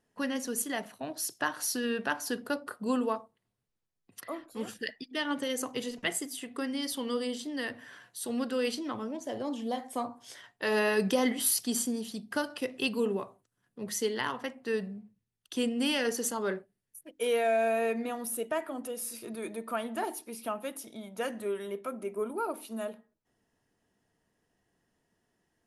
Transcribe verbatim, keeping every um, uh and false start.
connaissent aussi la France par ce, par ce coq gaulois. Ok. Donc, je trouve ça hyper intéressant. Et je sais pas si tu connais son origine, euh, son mot d'origine, normalement, ça vient du latin euh, gallus, qui signifie coq et gaulois. Donc, c'est là, en fait, de- qu'est né euh, ce symbole. Et euh, mais on ne sait pas quand est-ce- de, de quand il date, puisqu'en fait, il date de l'époque des Gaulois au final.